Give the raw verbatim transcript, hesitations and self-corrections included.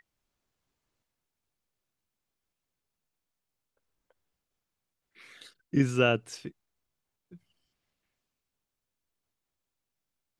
Exato.